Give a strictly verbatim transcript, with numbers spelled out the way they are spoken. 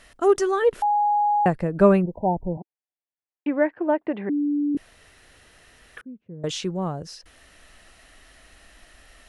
Oh, delightful. Becca going to clap her. She recollected her creature as she was.